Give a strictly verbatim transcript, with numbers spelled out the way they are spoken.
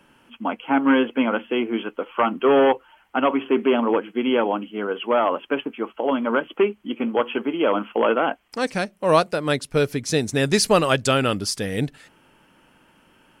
my cameras, being able to see who's at the front door, and obviously being able to watch video on here as well. Especially if you're following a recipe, you can watch a video and follow that. Okay, all right, that makes perfect sense. Now, this one I don't understand.